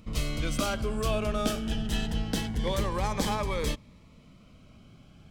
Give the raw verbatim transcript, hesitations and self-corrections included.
just like a roadrunner going around the highway.